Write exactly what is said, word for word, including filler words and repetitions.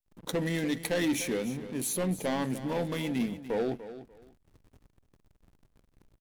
communication is sometimes more meaningful